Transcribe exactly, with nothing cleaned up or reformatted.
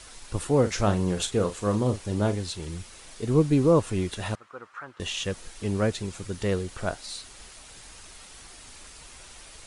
Before trying your skill for a monthly magazine, it would be well for you to have a good apprenticeship in writing for the daily press.